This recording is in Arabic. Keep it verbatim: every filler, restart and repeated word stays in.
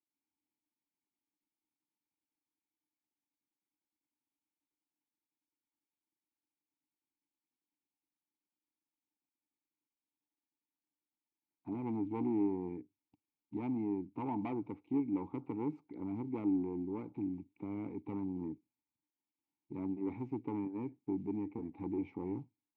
أنا بالنسبة لي يعني طبعًا بعد التفكير لو خدت الrisk أنا هارجع للوقت اللي بتاع التمانينات. يعني باحس التمانينات الدنيا كانت هادية شوية.